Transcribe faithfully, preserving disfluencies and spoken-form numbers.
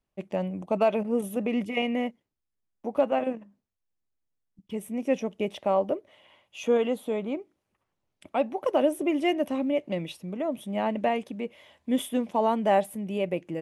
Gerçekten bu kadar hızlı bileceğini, bu kadar kesinlikle çok geç kaldım. Şöyle söyleyeyim. Ay bu kadar hızlı bileceğini de tahmin etmemiştim biliyor musun? Yani belki bir Müslüm falan dersin diye bekledim.